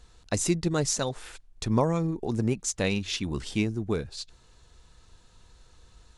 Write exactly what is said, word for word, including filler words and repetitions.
I said to myself, tomorrow or the next day she will hear the worst.